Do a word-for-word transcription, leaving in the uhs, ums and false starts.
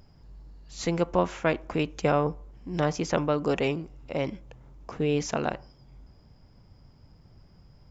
Singapore Fried Kway Tiao, Nasi Sambal Goreng and Kueh Salat